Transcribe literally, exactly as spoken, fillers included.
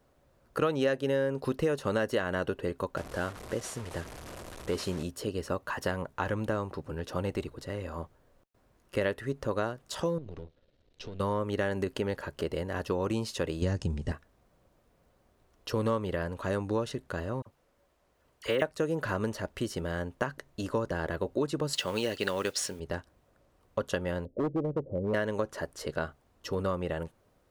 그런 이야기는 구태여 전하지 않아도 될 것 같아 뺐습니다. 대신 이 책에서 가장 아름다운 부분을 전해드리고자 해요. 게랄트 휘터가 처음으로 존엄이라는 느낌을 갖게 된 아주 어린 시절의 이야기입니다. 존엄이란 과연 무엇일까요? 대략적인 감은 잡히지만 딱 이거다라고 꼬집어서 정의하기는 어렵습니다. 어쩌면 꼬집어서 정의하는 것 자체가 존엄이라는